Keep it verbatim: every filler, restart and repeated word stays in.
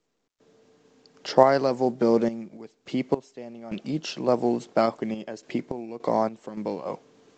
Tri-level building with people standing on each level's balcony as people look on from below.